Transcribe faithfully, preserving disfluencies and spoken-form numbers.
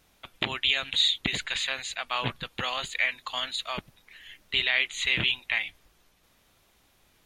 The podium's discussions about the pros and cons of daylight saving time.